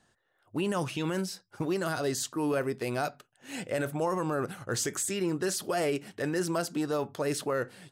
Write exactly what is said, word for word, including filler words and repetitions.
We know humans. We know how they screw everything up. And if more of them are, are succeeding this way, then this must be the place where